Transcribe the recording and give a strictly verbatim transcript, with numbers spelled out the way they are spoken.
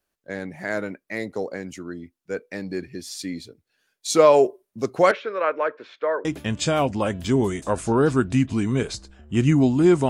and had an ankle injury that ended his season. So the question that I'd like to start with, and childlike joy are forever deeply missed, yet you will live on